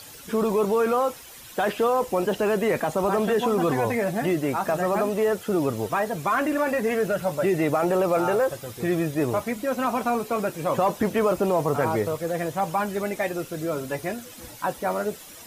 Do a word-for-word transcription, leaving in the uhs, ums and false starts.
শুরু করবো হইলো চারশো পঞ্চাশ টাকা দিয়ে কাঁচা বাদাম দিয়ে শুরু করবো। জি জি কাঁচা বাদাম দিয়ে শুরু করবো। বান্ডিল বান্ডিল থ্রি পিস সব জি জি বান্ডেলে বান্ডেলে থ্রি পিস দেবো। ফিফটি পার্সেন্ট অফার তাহলে চলবে সব সব ফিফটি পার্সেন্ট অফার থাকবে। ওকে দেখেন সব বান্ডিল বান্ডিল কাটে দিচ্ছে ভিউয়ার্স। দেখেন আজকে আমরা